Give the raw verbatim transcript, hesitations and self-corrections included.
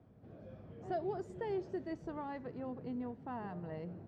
So what stage did this arrive at your in your family?